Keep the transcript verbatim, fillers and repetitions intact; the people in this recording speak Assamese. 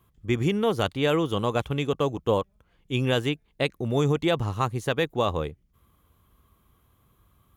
বিভিন্ন জাতি আৰু জনগাঁথনিগত গোটত ইংৰাজীক এক উমৈহতীয়া ভাষা হিচাপে কোৱা হয়।